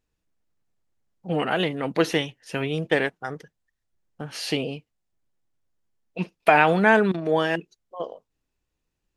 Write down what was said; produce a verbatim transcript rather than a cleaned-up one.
Órale, no, pues sí, se oye interesante. Ah, sí. Para un almuerzo.